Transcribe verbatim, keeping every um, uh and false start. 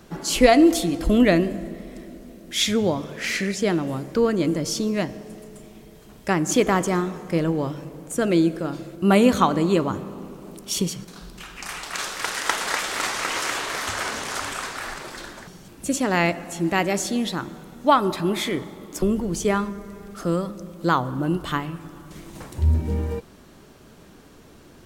全体同仁，使我实现了我多年的心愿。感谢大家给了我这么一个美好的夜晚，谢谢。接下来，请大家欣赏《望城市从故乡》和《老门牌》。